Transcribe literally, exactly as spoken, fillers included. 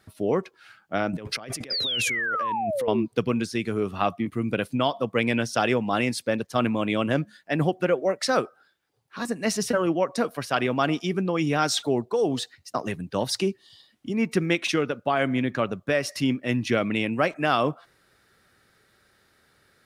afford. Um, they'll try to get players who are in from the Bundesliga who have been proven, but if not, they'll bring in a Sadio Mane and spend a ton of money on him and hope that it works out. Hasn't necessarily worked out for Sadio Mane, even though he has scored goals. It's not Lewandowski. You need to make sure that Bayern Munich are the best team in Germany. And right now,